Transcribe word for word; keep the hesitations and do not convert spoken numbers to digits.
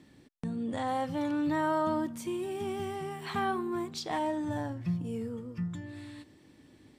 You'll never know, dear, how much I love you.